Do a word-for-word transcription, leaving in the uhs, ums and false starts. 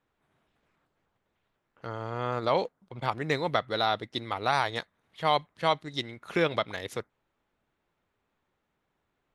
อ่าแล้วผมถามนิดนึงว่าแบบเวลาไปกินหม่าล่าเงี้ยชอบชอบไปกินเครื่องแบบไหนสุด